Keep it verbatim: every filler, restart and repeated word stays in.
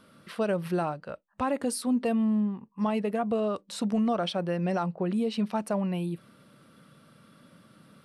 fără vlagă. Pare că suntem mai degrabă sub un nor așa de melancolie și în fața unei